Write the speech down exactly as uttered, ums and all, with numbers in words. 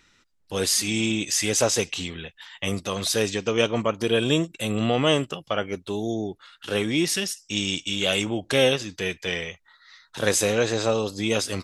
Pues sí, sí es asequible. Entonces yo te voy a compartir el link en un momento para que tú revises y, y ahí buques y te, te reserves esos dos días en